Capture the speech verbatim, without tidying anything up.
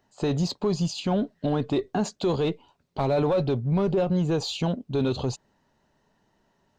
Ces dispositions ont été instaurées par la loi de modernisation de notre système.